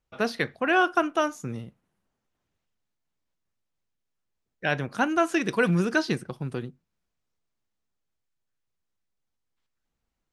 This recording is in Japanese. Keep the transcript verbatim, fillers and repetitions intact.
確かにこれは簡単っすね。いや、でも簡単すぎてこれ難しいんですか、本当に。